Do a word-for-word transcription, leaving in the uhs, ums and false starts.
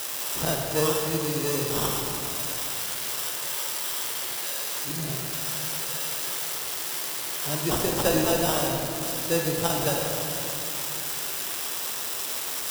And this is the Lana, the Vikanda.